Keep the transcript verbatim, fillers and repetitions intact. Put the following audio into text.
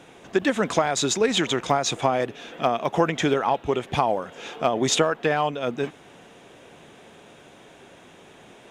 The different classes, lasers are classified uh, according to their output of power. Uh, we start down uh, the